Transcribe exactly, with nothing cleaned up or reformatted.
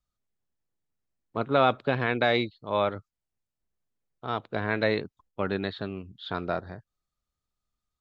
मतलब आपका हैंड आई और हाँ, आपका हैंड आई कोऑर्डिनेशन शानदार है।